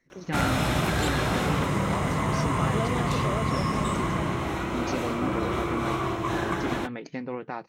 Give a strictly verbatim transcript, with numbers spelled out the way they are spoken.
像四八九十二九，你记得英国它真的基本上每天都是大